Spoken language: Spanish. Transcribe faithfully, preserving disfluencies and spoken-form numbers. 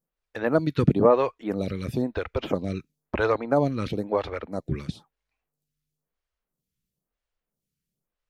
En el ámbito privado y en la relación interpersonal predominaban las lenguas vernáculas.